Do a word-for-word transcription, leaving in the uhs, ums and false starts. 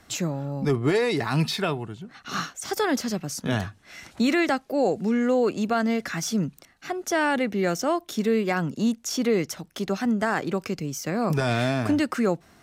그렇죠. 근데 왜 양치라고 그러죠? 아, 사전을 찾아봤습니다. 네. 이를 닦고 물로 입안을 가심, 한자를 빌려서 기를 양, 이치를 적기도 한다 이렇게 돼 있어요. 네. 근데 그 옆